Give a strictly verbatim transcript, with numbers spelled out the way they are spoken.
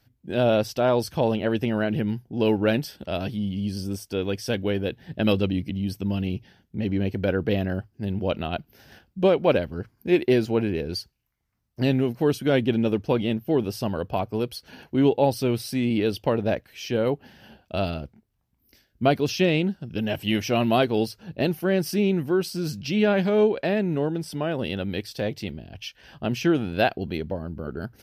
Uh, Styles calling everything around him low rent. Uh, he uses this to like segue that M L W could use the money, maybe make a better banner and whatnot. But whatever, it is what it is. And of course, we got to get another plug in for the Summer Apocalypse. We will also see, as part of that show, uh, Michael Shane, the nephew of Shawn Michaels, and Francine versus G I Ho and Norman Smiley in a mixed tag team match. I'm sure that, that will be a barn burner.